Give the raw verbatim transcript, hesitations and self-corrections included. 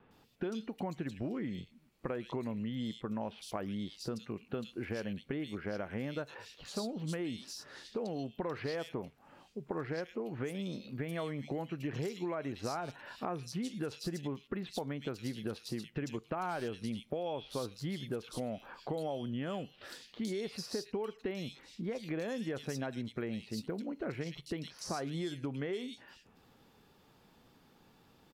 tanto contribui para a economia e para o nosso país, tanto, tanto gera emprego, gera renda, que são os M E Is. Então, o projeto, o projeto vem, vem ao encontro de regularizar as dívidas, tribu, principalmente as dívidas tributárias, de impostos, as dívidas com, com a União, que esse setor tem. E é grande essa inadimplência. Então, muita gente tem que sair do M E I